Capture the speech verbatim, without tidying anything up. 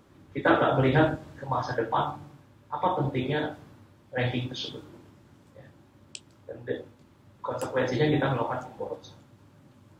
kita nggak melihat ke masa depan apa pentingnya ranking tersebut. Ya. Dan konsekuensinya kita melakukan pemborosan.